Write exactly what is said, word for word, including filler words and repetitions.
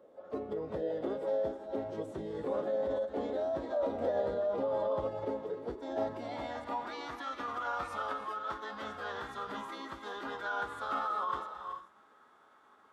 Y aunque no estés, yo sí volveré a mirar que el amor. Desperté de aquí, descubriste tus brazos, borraste mis besos, me hiciste pedazos.